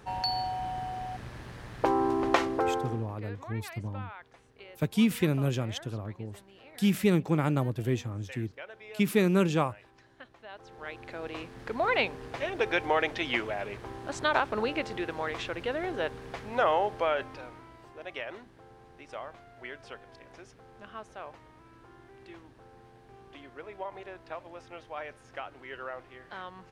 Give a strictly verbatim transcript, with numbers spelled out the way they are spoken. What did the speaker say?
يشتغلوا على الجوز تبعهم. فكيف فينا نرجع نشتغل على الجوز؟ كيف فينا نكون عندنا موتيفيشن عن جديد؟ كيف فينا نرجع؟ That's right, Cody. Good morning. And a good morning to you, Abby. That's not often we get to do the morning show together, is it? No, but um, then again, these are weird circumstances. Now, how so? Do do you really want me to tell the listeners why it's gotten weird around here? Um.